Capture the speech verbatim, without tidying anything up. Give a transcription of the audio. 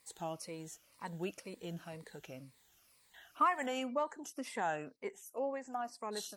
parties and weekly in-home cooking. Hi Renee, welcome to the show. It's always nice for our listeners